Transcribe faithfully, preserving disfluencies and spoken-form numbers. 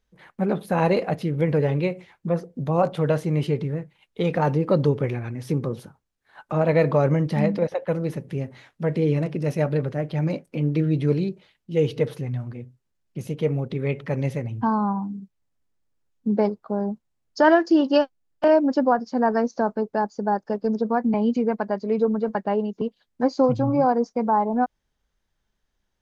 मतलब सारे अचीवमेंट हो जाएंगे। बस बहुत छोटा सा इनिशिएटिव है, एक आदमी को दो पेड़ लगाने, सिंपल सा। और अगर गवर्नमेंट चाहे तो हम्म। ऐसा कर भी सकती है। बट यही है ना कि जैसे आपने बताया कि हमें इंडिविजुअली ये स्टेप्स लेने होंगे, किसी के मोटिवेट करने से नहीं। हाँ, बिल्कुल। चलो ठीक है, मुझे बहुत अच्छा लगा इस टॉपिक पे आपसे बात करके। मुझे बहुत नई चीजें पता चली जो मुझे पता ही नहीं थी। मैं सोचूंगी हम्म। और इसके बारे में।